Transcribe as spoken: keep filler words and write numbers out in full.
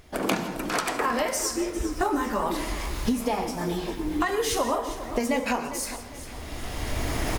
Alice? Oh my God. He's dead, Mummy. Are you sure? There's no parts.